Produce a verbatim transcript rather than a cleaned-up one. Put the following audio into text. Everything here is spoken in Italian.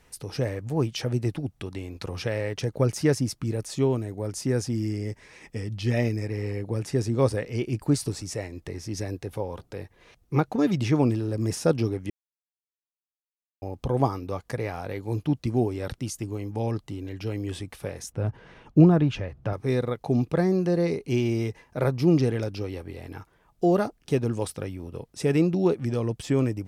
Cioè voi ci avete tutto dentro, c'è, c'è qualsiasi ispirazione, qualsiasi eh, genere, qualsiasi cosa, e, e questo si sente, si sente forte. Ma come vi dicevo nel messaggio che vi ho provando a creare con tutti voi artisti coinvolti nel Joy Music Fest una ricetta per comprendere e raggiungere la gioia piena. Ora chiedo il vostro aiuto. Siete in due, vi do l'opzione di